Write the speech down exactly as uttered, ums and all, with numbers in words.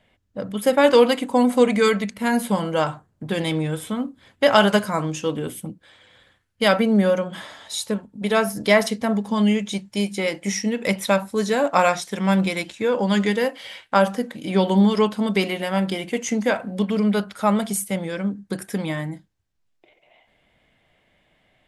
Bu sefer de oradaki konforu gördükten sonra dönemiyorsun ve arada kalmış oluyorsun. Ya bilmiyorum. İşte biraz gerçekten bu konuyu ciddice düşünüp etraflıca araştırmam gerekiyor. Ona göre artık yolumu, rotamı belirlemem gerekiyor. Çünkü bu durumda kalmak istemiyorum. Bıktım yani.